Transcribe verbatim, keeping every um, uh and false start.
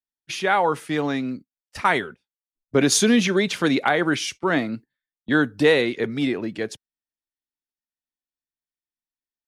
shower feeling tired. But as soon as you reach for the Irish Spring, your day immediately gets